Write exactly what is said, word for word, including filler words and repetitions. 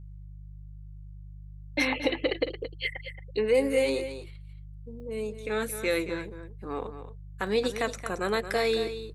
全然、全然行きますよ、今。でも、アメリカとかななかい